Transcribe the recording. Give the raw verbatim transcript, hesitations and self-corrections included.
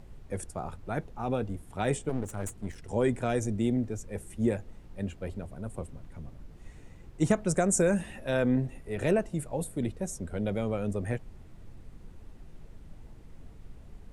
F zwei Punkt acht bleibt, aber die Freistellung, das heißt die Streukreise, dem des F vier entsprechen auf einer Vollformatkamera. Ich habe das Ganze ähm, relativ ausführlich testen können, da werden wir bei unserem Hashtag